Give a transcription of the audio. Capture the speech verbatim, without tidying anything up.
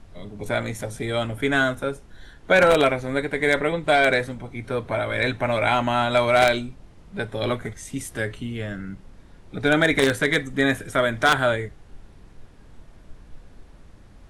concurso de administración o finanzas, pero la razón de que te quería preguntar es un poquito para ver el panorama laboral de todo lo que existe aquí en Latinoamérica. Yo sé que tú tienes esa ventaja de